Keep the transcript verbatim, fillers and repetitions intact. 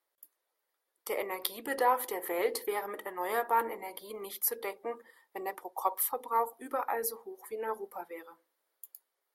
Der Energiebedarf der Welt wäre mit erneuerbaren Energien nicht zu decken, wenn der Pro-Kopf-Verbrauch überall so hoch wie in Europa wäre.